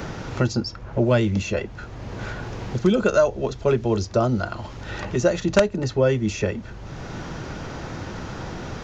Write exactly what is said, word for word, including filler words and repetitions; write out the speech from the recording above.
For instance, a wavy shape. If we look at that, what Polyboard has done now, it's actually taken this wavy shape